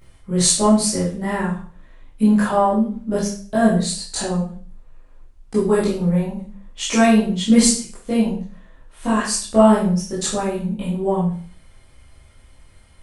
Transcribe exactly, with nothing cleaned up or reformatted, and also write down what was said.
responsive now, in calm but earnest tone. The wedding ring, strange, mystic thing, fast binds the twain in one.